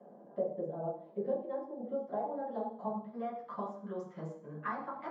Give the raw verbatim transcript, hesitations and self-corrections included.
Bestes aber. Ihr könnt Finanzguru Plus drei Monate lang komplett kostenlos testen. Einfach App